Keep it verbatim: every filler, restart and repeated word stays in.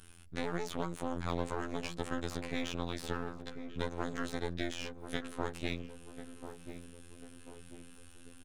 There is one form, however, in which the fruit is occasionally served, that renders it a dish fit for a king.